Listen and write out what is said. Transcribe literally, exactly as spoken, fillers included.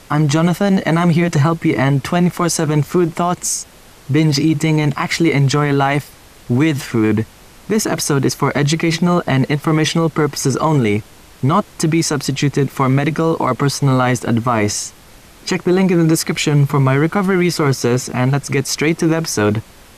I'm Jonathan, and I'm here to help you end twenty-four seven food thoughts, binge eating, and actually enjoy life with food. This episode is for educational and informational purposes only, not to be substituted for medical or personalized advice. Check the link in the description for my recovery resources, and let's get straight to the episode.